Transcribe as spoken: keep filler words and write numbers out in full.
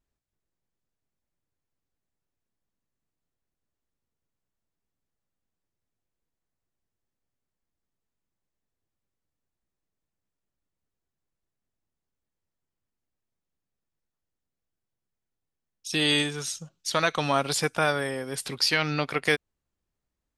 Sí, es- suena como a receta de destrucción, no creo que